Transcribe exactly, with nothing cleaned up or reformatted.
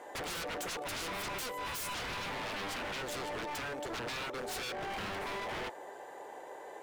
Moses returned to the Lord and said,